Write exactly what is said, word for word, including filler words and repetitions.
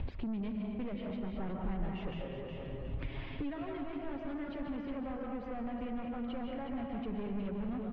Kimine Birleşmiş Milletler paylaşır. İran'ın nüvə ixtisasına çəkməsi ilə bağlı göstərilən beynəlxalq cəhdlər nəticə verməyə bunu